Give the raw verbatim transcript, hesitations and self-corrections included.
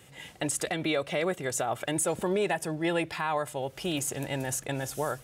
and, st and be okay with yourself. And so for me, that's a really powerful piece in, in, this, in this work.